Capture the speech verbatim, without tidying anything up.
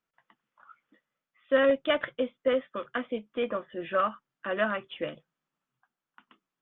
Seules quatre espèces sont acceptées dans ce genre à l'heure actuelle.